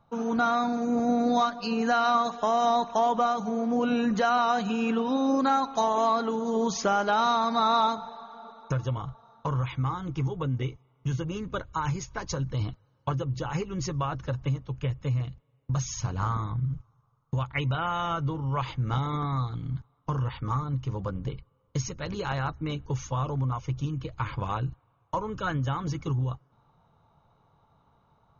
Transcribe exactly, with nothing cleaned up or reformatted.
وَإِذَا خَاطَبَهُمُ الْجَاهِلُونَ قَالُوا سَلَامًا۔ तर्जमा, और रहमान के वो बंदे जो जमीन पर आहिस्ता चलते हैं और जब जाहिल उनसे बात करते हैं तो कहते हैं बस सलाम। वइबादुर रहमान, और रहमान के वो बंदे। इससे पहली आयात में कुफ्फार और मुनाफिकीन के अहवाल और उनका अंजाम जिक्र हुआ।